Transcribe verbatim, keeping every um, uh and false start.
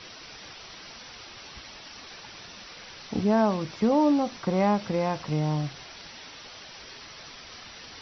Я утенок, кря-кря-кря.